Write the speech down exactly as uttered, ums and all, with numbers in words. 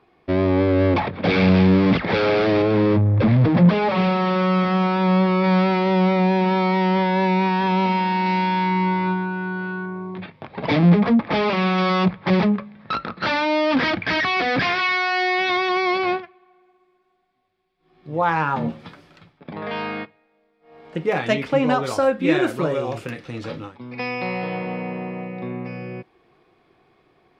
Wow. They, yeah, they clean up so beautifully. Yeah, roll it off and it cleans up nice.